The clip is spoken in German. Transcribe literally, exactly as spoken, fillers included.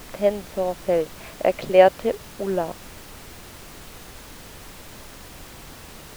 Tensorfeld, erklärte Ulla.